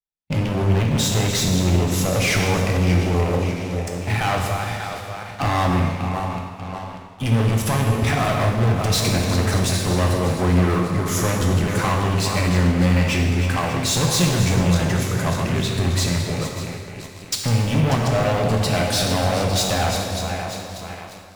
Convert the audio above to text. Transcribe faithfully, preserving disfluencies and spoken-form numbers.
and you will make mistakes, and you will fall short, and you will have, um, you know, you find a, a real disconnect when it comes to the level of where you're, you're friends with your colleagues and you're managing your colleagues. So let's say you're general manager for a company, here's a good example of it. And you want all the techs and all the staff